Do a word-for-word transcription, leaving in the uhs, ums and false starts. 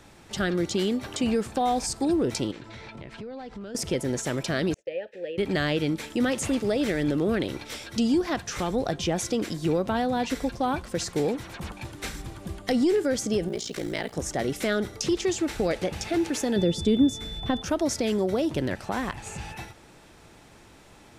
time routine to your fall school routine. Now, if you're like most kids in the summertime, you stay up late at night and you might sleep later in the morning. Do you have trouble adjusting your biological clock for school? A University of Michigan medical study found teachers report that ten percent of their students have trouble staying awake in their class.